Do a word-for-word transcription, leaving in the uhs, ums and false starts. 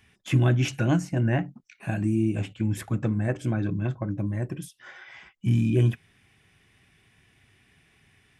tinha uma distância, né? Ali, acho que uns cinquenta metros, mais ou menos, quarenta metros. E a gente